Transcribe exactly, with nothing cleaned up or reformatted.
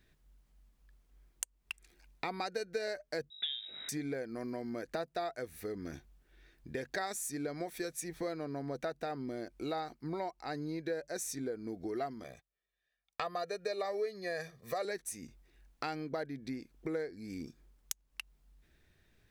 Amadede etɔ̃ si le nɔnɔmetata eve me. Ɖeka si le mɔfiati ƒe nɔnɔmetata me la mlɔ anyi ɖe esi le nogo la me. Amadede la woe nye valeti, aŋgbaɖiɖi kple ʋi.